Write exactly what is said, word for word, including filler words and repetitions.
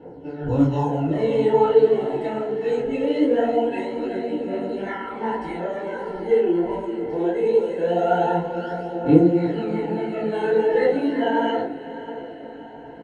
وذرني والمكذبين أولي النعمة ومهلهم قليلا إن لدينا